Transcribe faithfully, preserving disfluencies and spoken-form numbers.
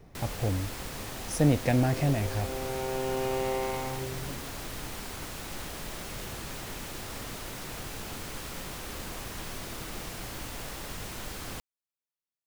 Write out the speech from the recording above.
ครับผมสนิทกันมากแค่ไหนครับ